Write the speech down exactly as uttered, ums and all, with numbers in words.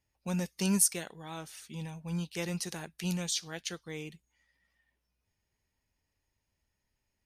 when the things get rough, you know, when you get into that Venus retrograde,